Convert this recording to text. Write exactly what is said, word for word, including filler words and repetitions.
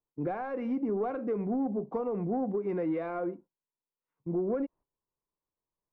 ngaari yiɗi warde mbuubu kono mbuubu ina yaawi ngu woni